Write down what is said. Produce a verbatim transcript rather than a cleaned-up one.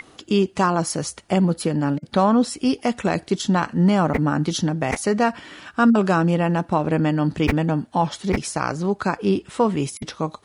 i talasast emocionalni tonus i eklektična neoromantična beseda, amalgamirana povremenom primjenom oštrijih sazvuka i fovističkog